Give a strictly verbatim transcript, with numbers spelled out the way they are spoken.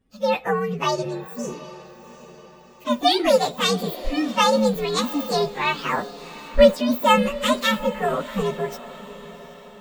their own vitamin C. A third way that scientists proved vitamins were necessary for our health was through some unethical clinical trials.